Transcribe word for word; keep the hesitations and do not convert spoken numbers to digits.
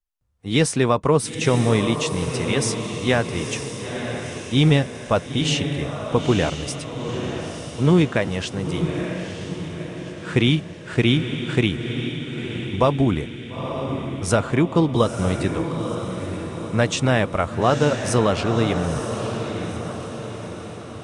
Если вопрос, в чем мой личный интерес, я отвечу. Имя, подписчики, популярность. Ну и, конечно, деньги. Хри, хри, хри. Бабули. Захрюкал блатной дедок. Ночная прохлада заложила ему.